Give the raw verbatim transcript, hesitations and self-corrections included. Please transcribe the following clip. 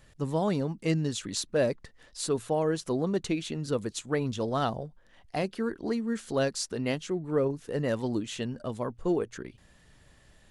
The volume, in this respect, so far as the limitations of its range allow, accurately reflects the natural growth and evolution of our poetry.